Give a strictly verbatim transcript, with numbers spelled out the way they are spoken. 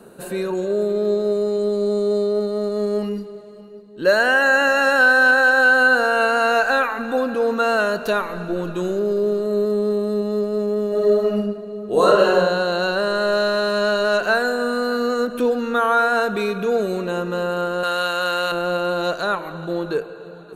كافرون لا أعبد ما تعبدون ولا أنتم عابدون ما أعبد